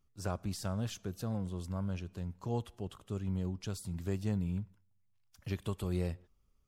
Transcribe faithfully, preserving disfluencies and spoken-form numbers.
zapísané v špeciálnom zozname, že ten kód, pod ktorým je účastník vedený, že kto to je.